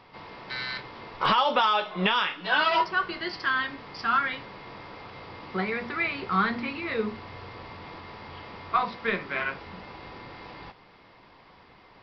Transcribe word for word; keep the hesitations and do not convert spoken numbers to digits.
How about none? No. I can't help you this time. Sorry. Player three, on to you. I'll spin, Vanna.